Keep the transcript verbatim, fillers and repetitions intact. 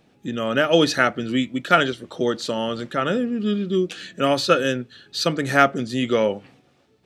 You know, and that always happens. We we kind of just record songs and kind of, and all of a sudden something happens and you go,